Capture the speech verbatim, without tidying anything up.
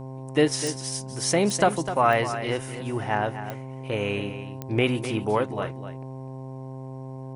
This the same stuff applies if you have a MIDI keyboard like